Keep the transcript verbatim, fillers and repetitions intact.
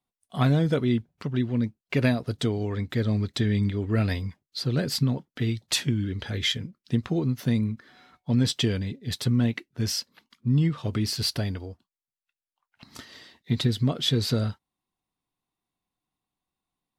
I know that we probably want to get out the door and get on with doing your running, so let's not be too impatient. The important thing on this journey is to make this new hobby sustainable. It is much as a